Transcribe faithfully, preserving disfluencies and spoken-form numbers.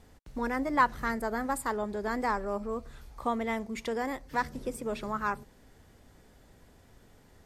مانند لبخند زدن و سلام دادن در راهرو، کاملا گوش دادن وقتی کسی با شما حرف